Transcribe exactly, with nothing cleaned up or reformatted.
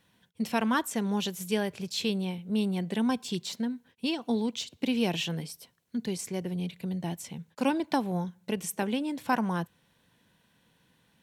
Информация может сделать лечение менее драматичным и улучшить приверженность, ну, то есть следование рекомендациям. Кроме того, предоставление информации